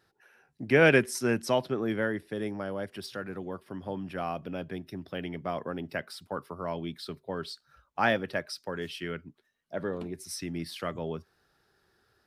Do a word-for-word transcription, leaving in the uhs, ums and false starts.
Good. It's it's ultimately very fitting. My wife just started a work from home job, and I've been complaining about running tech support for her all week. So of course, I have a tech support issue, and everyone gets to see me struggle with